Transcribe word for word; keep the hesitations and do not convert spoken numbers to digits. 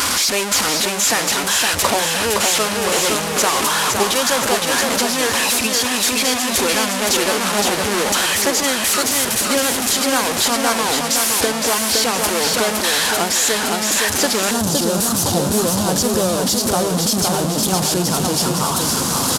非常非常擅长恐怖氛围的营造。我觉得这个就是，与其你出现一只鬼让人家觉得好恐怖哦，但是就是因为就是那种创造那种灯光效果跟呃声音，这种让你觉得恐怖的话，这个就是导演的技巧一定要非常非常好。